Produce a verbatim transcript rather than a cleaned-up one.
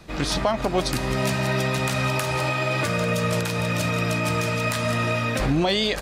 Приступаем к работе. Мои